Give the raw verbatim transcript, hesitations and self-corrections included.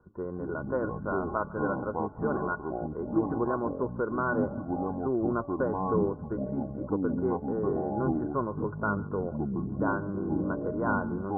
nella terza parte della trasmissione, ma eh, qui ci vogliamo soffermare su un aspetto specifico, perché eh, non ci sono soltanto i danni materiali, non